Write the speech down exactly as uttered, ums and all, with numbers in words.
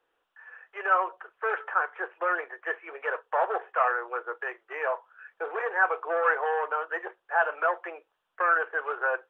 You know, the first time just learning to just even get a bubble started was a big deal. Because we didn't have a glory hole. No, they just had a melting furnace. It was a